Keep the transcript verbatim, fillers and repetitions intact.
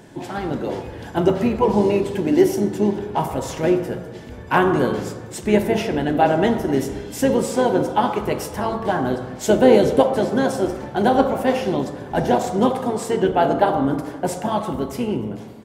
Time ago, and the people who need to be listened to are frustrated. Anglers, spearfishermen, environmentalists, civil servants, architects, town planners, surveyors, doctors, nurses and other professionals are just not considered by the government as part of the team.